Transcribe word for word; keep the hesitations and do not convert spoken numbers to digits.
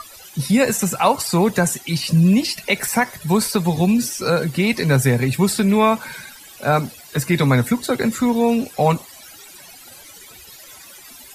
Hier ist es auch so, dass ich nicht exakt wusste, worum es äh, geht in der Serie. Ich wusste nur, ähm, es geht um eine Flugzeugentführung und